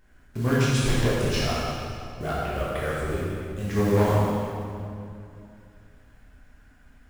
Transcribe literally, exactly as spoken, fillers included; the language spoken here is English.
The merchants picked up the child, wrapped it up carefully, and drove on.